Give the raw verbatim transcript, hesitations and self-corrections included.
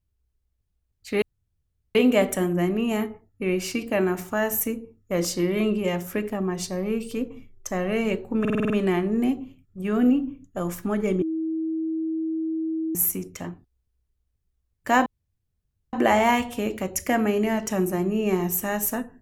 Shilingi ya Tanzania ilishika nafasi ya shilingi ya Afrika Mashariki tarehe kumi na nne Juni elfu moja mia sita. Kabla yake katika maeneo ya Tanzania ya sasa